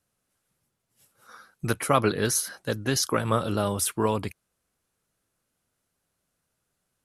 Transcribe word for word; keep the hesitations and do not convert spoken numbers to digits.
The trouble is that this grammar allows raw decay.